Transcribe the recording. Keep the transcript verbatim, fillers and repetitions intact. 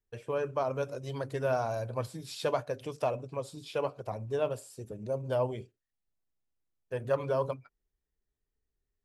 شوية بقى عربيات قديمة كده يعني مرسيدس الشبح، كانت شفت عربية مرسيدس الشبح كانت عندنا، بس كانت جامدة أوي. كانت جامدة أوي كان.